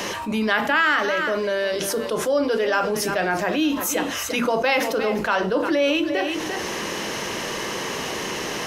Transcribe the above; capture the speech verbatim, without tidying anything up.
di Natale con il sottofondo della musica natalizia ricoperto da un caldo plaid.